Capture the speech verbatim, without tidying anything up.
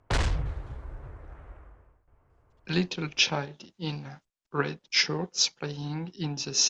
Little child in red shorts playing in the sea.